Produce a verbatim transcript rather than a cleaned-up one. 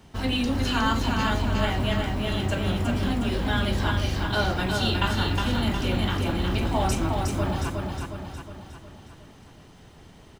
พอดีลูกค้าของทางโรงแรมเนี่ยมีจำนวนค่อนข้างเยอะมากเลยค่ะเออบางทีอาหารที่โรงแรมเตรียมเนี่ยอาจจะไม่พอสำหรับทุกคนนะคะ